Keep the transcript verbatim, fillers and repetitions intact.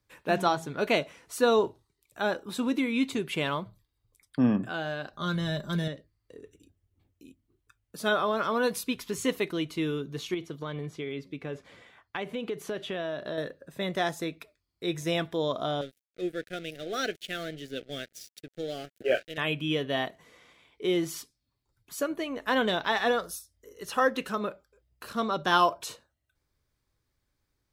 That's awesome. Okay, so uh, so with your YouTube channel, mm. uh, on a on a, so I want I want to speak specifically to the Streets of London series, because I think it's such a, a fantastic example of overcoming a lot of challenges at once to pull off yeah. an idea that is something, I don't know, I, I don't. It's hard to come come about